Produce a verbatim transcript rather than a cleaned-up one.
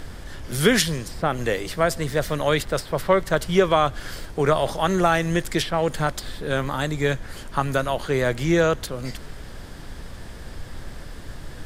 Vision Sunday. Ich weiß nicht, wer von euch das verfolgt hat, hier war oder auch online mitgeschaut hat. Ähm, einige haben dann auch reagiert und